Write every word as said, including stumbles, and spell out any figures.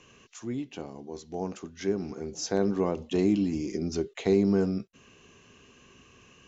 Streeter was born to Jim and Sandra Daly in the Cayman